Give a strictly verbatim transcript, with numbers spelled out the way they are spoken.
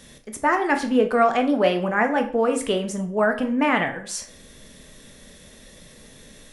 It's bad enough to be a girl anyway when I like boys' games and work and manners.